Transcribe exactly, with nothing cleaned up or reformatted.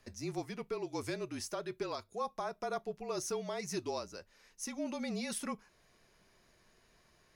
desenvolvido pelo governo do estado e pela Coapar para a população mais idosa. Segundo o ministro,